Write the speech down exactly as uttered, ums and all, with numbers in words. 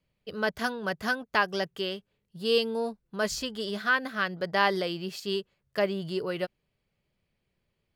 ꯃꯊꯪ ꯃꯊꯪ ꯇꯥꯛꯂꯛꯀꯦ, ꯌꯦꯡꯉꯨ ꯃꯁꯤꯒꯤ ꯏꯍꯥꯟ ꯍꯥꯟꯕꯗ ꯂꯩꯔꯤꯁꯤ ꯀꯔꯤꯒꯤ ꯑꯣꯏꯔꯝ